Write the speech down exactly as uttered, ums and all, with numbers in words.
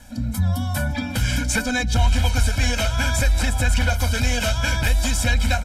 C'est un exemple qui faut que c'est pire. Cette tristesse qui doit contenir l'aide du ciel qui